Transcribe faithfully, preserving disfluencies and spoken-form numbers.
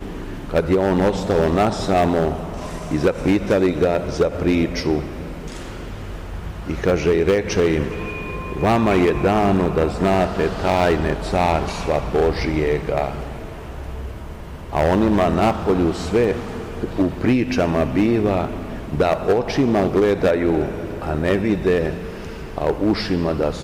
Kad je on ostao nasamo i zapitali ga za priču, i kaže i reče im: vama je dano da znate tajne carstva Božijega, a onima napolju sve u pričama biva da očima gledaju, a ne vide, a ušima da